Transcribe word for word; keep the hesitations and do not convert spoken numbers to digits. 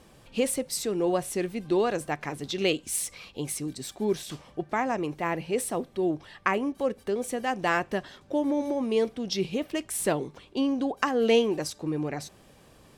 recepcionou as servidoras da Casa de Leis. Em seu discurso, o parlamentar ressaltou a importância da data como um momento de reflexão, indo além das comemorações.